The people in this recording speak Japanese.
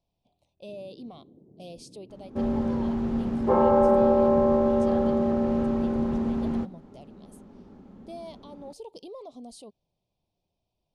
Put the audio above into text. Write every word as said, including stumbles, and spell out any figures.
えー、今、えー、視聴いただいている方はリンクが一覧で見ていただきたいなと思っております。で、あのおそらく今の話を